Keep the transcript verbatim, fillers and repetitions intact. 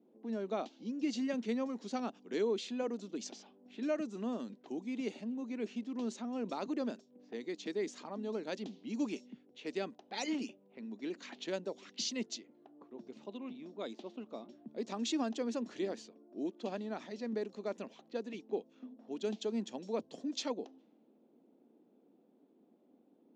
분열과 인계 질량 개념을 구상한 레오 실라르드도 있었어. 실라르드는 독일이 핵무기를 휘두르는 상황을 막으려면 세계 최대의 산업력을 가진 미국이 최대한 빨리 핵무기를 갖춰야 한다고 확신했지. 그렇게 서두를 이유가 있었을까? 아니, 당시 관점에선 그래야 했어. 오토 한이나 하이젠베르크 같은 학자들이 있고 호전적인 정부가 통치하고